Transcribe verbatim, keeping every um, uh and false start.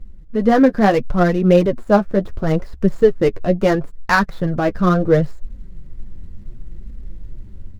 The Democratic Party made its suffrage plank specific against action by Congress.